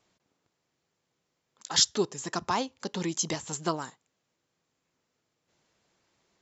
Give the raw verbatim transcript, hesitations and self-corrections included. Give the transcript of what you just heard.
а что ты закопай которые тебя создала